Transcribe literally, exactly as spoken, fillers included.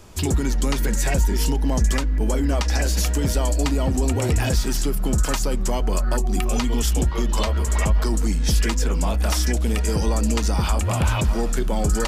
Smoking this blunt's fantastic. Smoking my blunt, but why you not passing? Sprays out only on rolling white ashes. Swift gon' punch like grabber. Uplift, only gon' smoke good grabber. Good weed, straight to the mouth. I smoking it ill, all I know is I hop out. Wallpaper on roll.